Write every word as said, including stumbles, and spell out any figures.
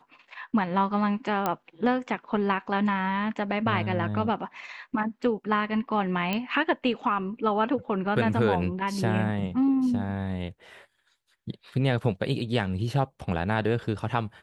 เหมือนเรากำลังจะแบบเลิกจากคนรักแล้วนะจะบ๊ายบายกันแล้วก็แบบว่ามาจูบลากันก่อนไหมถ้าเกิดตีความเราว่าทุกคนก็น่าจะเพลินมองด้านๆใช่นี้อืมใช่เนี่ยผมก็อีกอีกอย่างหนึ่งที่ชอบของลาน่าด้วยก็คือเขาท